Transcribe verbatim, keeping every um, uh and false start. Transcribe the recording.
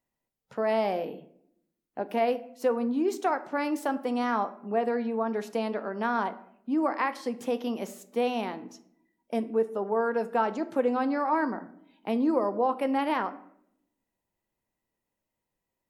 Pray. Okay? So when you start praying something out, whether you understand it or not, you are actually taking a stand in, with the Word of God. You're putting on your armor, and you are walking that out.